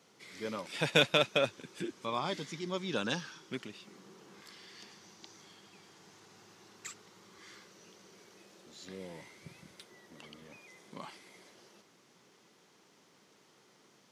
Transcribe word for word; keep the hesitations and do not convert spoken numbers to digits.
Genau. Bewahrheitet sich immer wieder, ne? Wirklich. So.